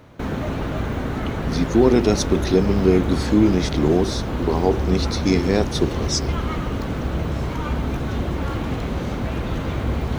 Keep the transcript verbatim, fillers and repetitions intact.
Sie wurde das beklemmende Gefühl nicht los, überhaupt nicht hierher zu passen.